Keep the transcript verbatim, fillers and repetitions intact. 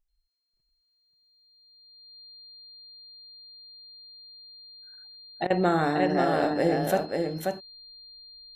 Eh, Eh, ma, eh, eh, ma infatti, eh, infatti